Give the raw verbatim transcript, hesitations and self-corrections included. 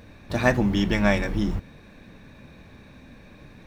จะให้ผมบีบยังไงนะพี่